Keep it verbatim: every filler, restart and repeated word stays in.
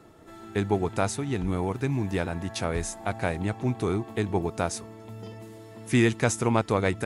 El Bogotazo y el nuevo orden mundial. Andy Chávez, academia punto edu, el Bogotazo. Fidel Castro mató a Gaitán.